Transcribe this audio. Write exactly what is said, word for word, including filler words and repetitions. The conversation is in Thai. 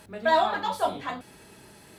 แปลว่ามันต้องส่งทัน